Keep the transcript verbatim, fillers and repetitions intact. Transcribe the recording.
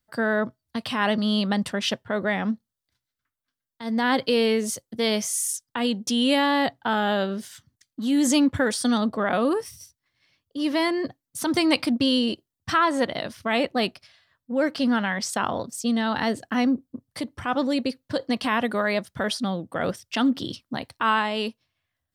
Academy mentorship program. And that is this idea of using personal growth, even something that could be positive, right? Like working on ourselves, you know, as I could probably be put in the category of personal growth junkie. Like I